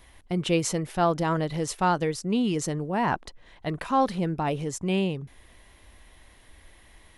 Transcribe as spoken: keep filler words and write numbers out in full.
And Jason fell down at his father's knees and wept, and called him by his name.